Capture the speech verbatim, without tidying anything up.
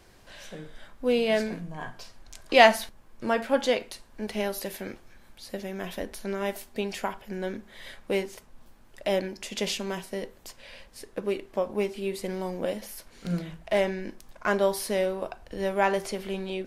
So we um that. Yes, my project entails different survey methods, and I've been trapping them with um traditional methods, with, but with using long widths, mm. um and also the relatively new